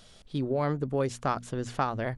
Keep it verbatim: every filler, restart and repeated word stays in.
He warmed the boy's thoughts of his father